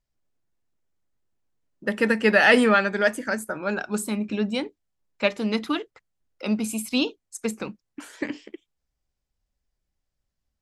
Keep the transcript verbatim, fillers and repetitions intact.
ده كده كده ايوه، انا دلوقتي خلاص. طب لا بص، يعني نيكلوديان، كارتون نتورك، ام بي سي ثري، سبيستون.